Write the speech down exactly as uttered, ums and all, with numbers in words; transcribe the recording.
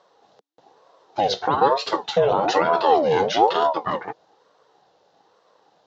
These products took too long to repair the engine and the motor.